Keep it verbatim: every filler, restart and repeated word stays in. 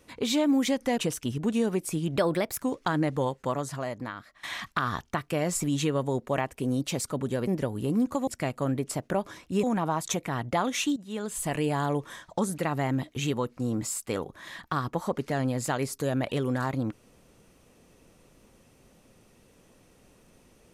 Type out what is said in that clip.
že můžete v Českých Budějovicích, Doudlebsku a nebo po rozhlédnách. A také s výživovou poradkyní Českobudějovic Jindrou Jeníkovou kondice pro jinou na vás čeká další díl seriálu o zdravém životním stylu. A pochopitelně zalistujeme i lunárním